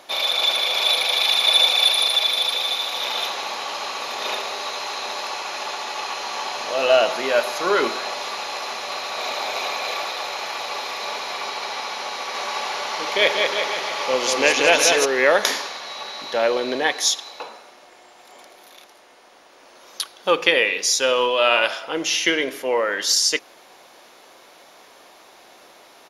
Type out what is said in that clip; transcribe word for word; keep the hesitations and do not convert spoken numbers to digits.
Voila, we are through. Okay, so we'll just measure that, see where we are, dial in the next. Okay, so uh, I'm shooting for six.